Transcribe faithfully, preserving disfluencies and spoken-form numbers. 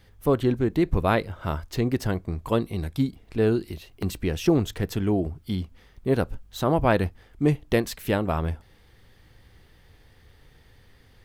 For at hjælpe det på vej har Tænketanken Grøn Energi lavet et inspirationskatalog i netop samarbejde med Dansk Fjernvarme.